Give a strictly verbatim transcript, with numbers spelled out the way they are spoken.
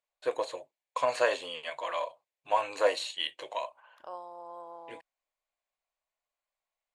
それこそ関西人やから漫才師とかああ。